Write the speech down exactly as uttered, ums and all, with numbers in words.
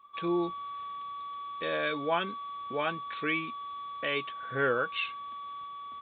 to uh, one one three eight hertz.